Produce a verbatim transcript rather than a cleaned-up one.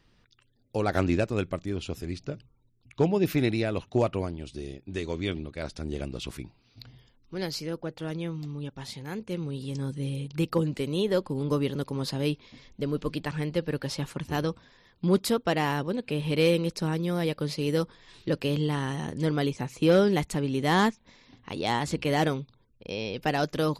o la candidata del Partido Socialista, ¿cómo definiría los cuatro años de, de gobierno que ahora están llegando a su fin? Bueno, han sido cuatro años muy apasionantes, muy llenos de, de contenido, con un gobierno, como sabéis, de muy poquita gente, pero que se ha esforzado mucho para, bueno, que Jerez en estos años haya conseguido lo que es la normalización, la estabilidad. Allá se quedaron eh, para otros